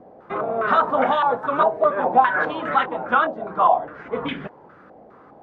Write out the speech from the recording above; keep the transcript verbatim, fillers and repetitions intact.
Hustle hard, so my circle got keys like a dungeon guard. If he